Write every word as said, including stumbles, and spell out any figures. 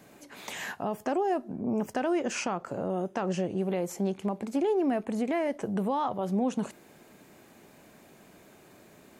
Второе, второй шаг также является неким определением и определяет два возможных